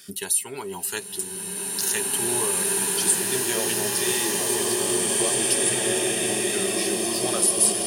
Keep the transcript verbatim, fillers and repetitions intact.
communication. Et en fait, euh, très tôt, euh, j'ai souhaité me réorienter et en fait, voir autre chose. Donc, euh, j'ai rejoint l'association.